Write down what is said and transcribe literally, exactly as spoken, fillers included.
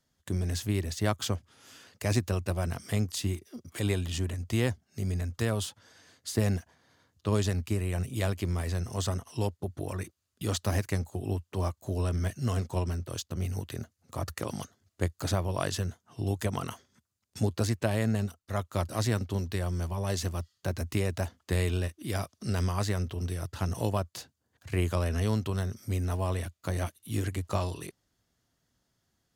kaksikymmentäviides jakso, käsiteltävänä Mengzi veljellisyyden tie -niminen teos, sen toisen kirjan jälkimmäisen osan loppupuoli, josta hetken kuluttua kuulemme noin kolmentoista minuutin katkelman Pekka Savolaisen lukemana. Mutta sitä ennen rakkaat asiantuntijamme valaisevat tätä tietä teille, ja nämä asiantuntijathan ovat Riika-Leena Juntunen, Minna Valjakka ja Jyrki Kalli.